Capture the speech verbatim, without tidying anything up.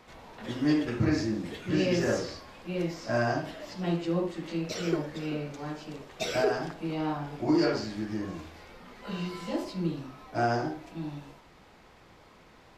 It means the prison, prison yes. cells. Yes. Uh, it's my job to take care of her, watch it. Uh, yeah. Who else is with him? It's just me. Uh, mm.